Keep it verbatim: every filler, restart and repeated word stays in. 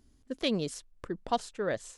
The thing is preposterous.